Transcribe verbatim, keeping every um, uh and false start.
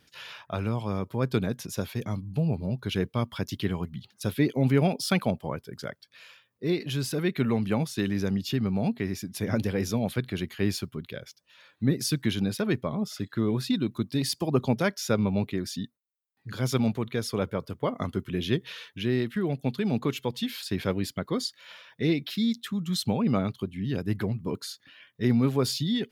Alors, heu, pour être honnête, ça fait un bon moment que j'avais pas pratiqué le rugby. Ça fait environ cinq ans pour être exact et je savais que l'ambiance et les amitiés me manquent et c'est c'est un des raisons en fait que j'ai créé ce podcast. Mais ce que je ne savais pas, c'est que aussi le côté sport de contact, ça me manquait aussi. Grâce à mon podcast sur la perte de poids, un peu plus léger, j'ai pu rencontrer mon coach sportif, c'est Fabrice Macos, et qui, tout doucement, il m'a introduit à des gants de boxe. Et me voici